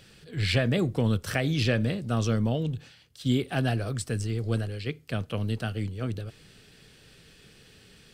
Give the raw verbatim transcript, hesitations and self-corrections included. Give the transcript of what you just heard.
jamais ou qu'on ne trahit jamais dans un monde qui est analogue, c'est-à-dire ou analogique quand on est en réunion, évidemment.